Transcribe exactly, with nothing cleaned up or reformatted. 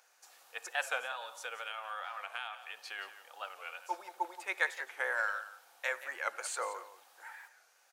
It's S N L instead of an hour, hour and a half into eleven minutes. But we, but we take extra care every episode